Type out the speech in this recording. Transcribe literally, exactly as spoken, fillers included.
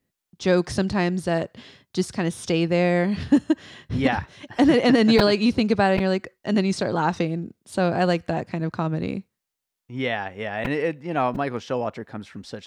jokes sometimes that just kind of stay there. Yeah. and then and then you're like, you think about it and you're like, and then you start laughing. So I like that kind of comedy. Yeah, yeah. And it, it you know, Michael Showalter comes from such